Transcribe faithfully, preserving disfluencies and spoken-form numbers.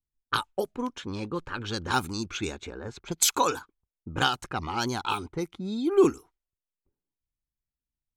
a oprócz niego także dawni przyjaciele z przedszkola. Brat Kamania, Antek i Lulu.